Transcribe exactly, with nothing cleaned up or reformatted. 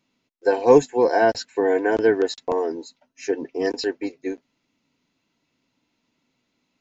The host will ask for another response should an answer be duplicated.